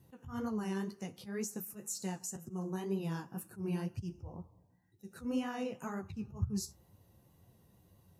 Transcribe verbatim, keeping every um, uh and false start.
upon a land that carries the footsteps of millennia of Kumeyaay people. The Kumeyaay are a people whose